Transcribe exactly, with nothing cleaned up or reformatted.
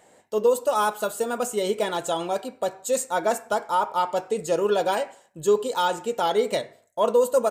तो दोस्तों आप सबसे मैं बस यही कहना चाहूँगा कि पच्चीस अगस्त तक आप आपत्ति जरूर लगाएं, जो कि आज की तारीख है। और दोस्तों